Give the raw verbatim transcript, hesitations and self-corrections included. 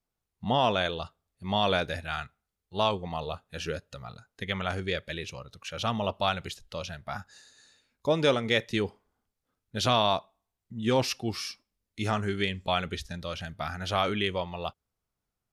maaleilla, ja maaleja tehdään laukomalla ja syöttämällä, tekemällä hyviä pelisuorituksia, saamalla painopiste toiseen päähän. Kontiolan ketju, ne saa joskus ihan hyvin painopisteen toiseen päähän, ne saa ylivoimalla